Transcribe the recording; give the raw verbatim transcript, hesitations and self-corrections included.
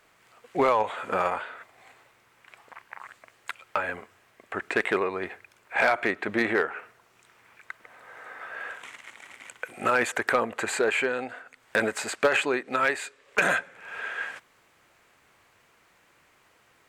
Well, uh, I am particularly happy to be here. Nice to come to session, and it's especially nice